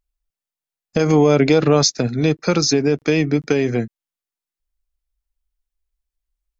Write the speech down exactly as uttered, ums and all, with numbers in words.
Ev werger rast e lê pir zêde pey bi peyv e.